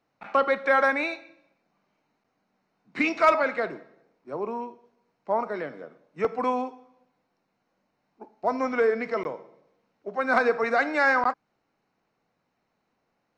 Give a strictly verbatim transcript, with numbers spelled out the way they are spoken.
అట్టబెట్టాడని భీంకాలు పలికాడు ఎవరు? పవన్ కళ్యాణ్ గారు. ఎప్పుడు? పంతొమ్మిదిలో ఎన్నికల్లో ఉపన్యాసం చెప్పాడు, ఇది అన్యాయం.